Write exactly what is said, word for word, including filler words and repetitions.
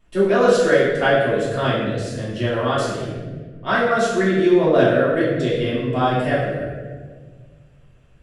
To illustrate Tycho's kindness and generosity, I must read you a letter written to him by Kepler.